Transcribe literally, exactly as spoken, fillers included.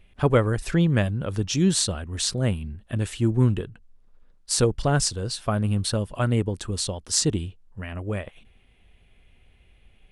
However, three men of the Jews' side were slain and a few wounded. So Placidus, finding himself unable to assault the city, ran away.